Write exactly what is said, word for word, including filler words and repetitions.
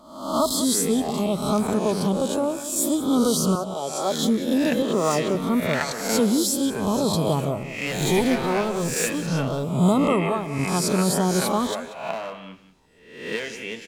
Do you sleep at a comfortable temperature? Sleep Number smart beds let you individualize your comfort, so you sleep better together. Voted earlier with Sleep Number number one customer satisfaction.